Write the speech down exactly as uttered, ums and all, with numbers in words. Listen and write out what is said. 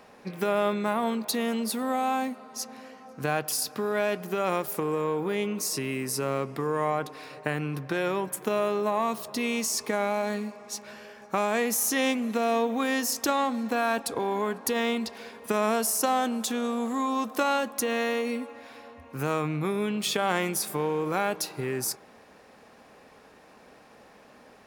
The mountains rise that spread the flowing seas abroad and built the lofty skies. I sing the wisdom that ordained the sun to rule the day. The moon shines full at his